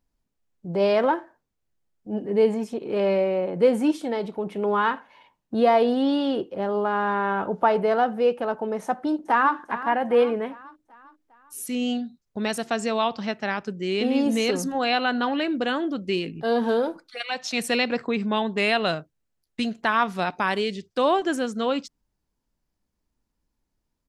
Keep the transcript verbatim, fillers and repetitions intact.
dela, desiste, é, desiste, né, de continuar. E aí ela, o pai dela vê que ela começa a pintar a cara dele, né? Sim, começa a fazer o autorretrato dele, Isso. mesmo ela não lembrando dele. Aham. Porque ela tinha, você lembra que o irmão dela pintava a parede todas as noites?